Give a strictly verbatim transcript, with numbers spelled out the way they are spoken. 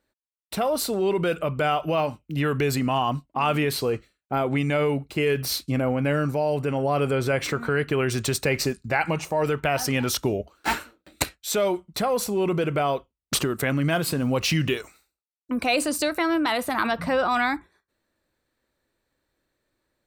Tell us a little bit about, well, you're a busy mom, obviously. Uh, we know kids, you know, when they're involved in a lot of those extracurriculars, it just takes it that much farther past the end of school. So tell us a little bit about Stewart Family Medicine and what you do. Okay, so Stewart Family Medicine, I'm a co-owner